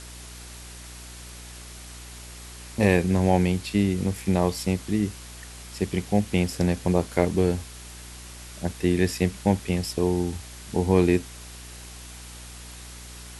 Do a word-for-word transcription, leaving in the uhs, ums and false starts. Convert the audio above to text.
É, normalmente no final sempre, sempre compensa, né? Quando acaba a trilha, sempre compensa o, o rolê.